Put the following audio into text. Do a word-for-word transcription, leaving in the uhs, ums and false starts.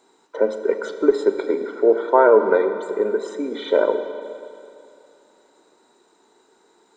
Test explicitly for file names in the C shell.